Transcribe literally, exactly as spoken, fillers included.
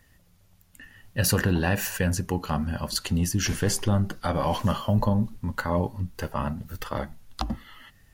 Er sollte Live-Fernsehprogramme aufs chinesische Festland, aber auch nach Hongkong, Macau und Taiwan übertragen.